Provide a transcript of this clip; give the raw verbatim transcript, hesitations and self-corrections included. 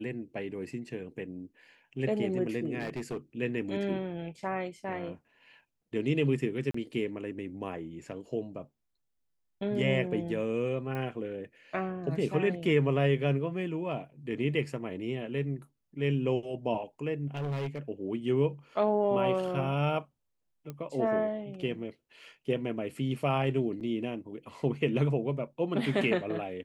เล่นไปโดยสิ้นเชิงเป็นเล่นเล่นในเกมที่มันเล่นมือถือง่ายที่สุดเล่นในอืมือถือมใช่ใช่อ่าเดี๋ยวนี้ในมือถือก็จะมีเกมอะไรใหม่ๆสังคมแบบอืแยกไปเยอะมมากเลยอ่าผมเห็นใช่เขาเล่นเกมอะไรกันก็ไม่รู้อ่ะเดี๋ยวนี้เด็กสมัยนี้อะเล่นเล่นโลบอกเล่นอะไรกันโอ้โหเยอะ โอ้ Minecraft แล้วก็โอ้ใช่ โหเกมแบบเกมใหม่ๆฟรีไฟนู่นนี่นั่นผมผมเห็นแล้วก็ผมก็แบบโอ้มันคือเกมอะไร